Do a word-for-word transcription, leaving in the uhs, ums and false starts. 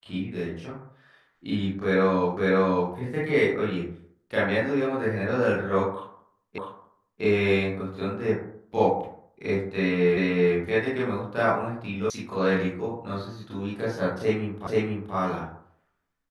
aquí, de hecho. Y pero, pero fíjate que, oye, cambiando, digamos, de género del rock, eh, en cuestión de pop, este, fíjate que me gusta un estilo psicodélico. No sé si tú ubicas a Tame Impa- Tame Impala.